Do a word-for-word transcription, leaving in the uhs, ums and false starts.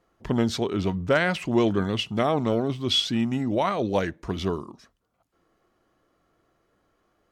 Peninsula is a vast wilderness now known as the Seney Wildlife Preserve.